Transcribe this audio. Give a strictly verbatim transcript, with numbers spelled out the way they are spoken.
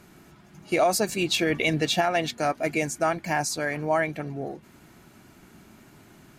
He also featured in the Challenge Cup against Doncaster in Warrington Wold.